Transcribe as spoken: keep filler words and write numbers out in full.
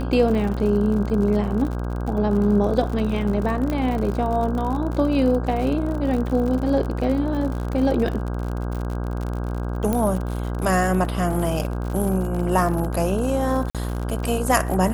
tiêu nào thì thì mình làm á, hoặc là mở rộng ngành hàng để bán ra để cho nó tối ưu cái cái doanh thu với cái lợi cái cái lợi nhuận. Đúng rồi, mà mặt hàng này làm cái cái cái dạng bán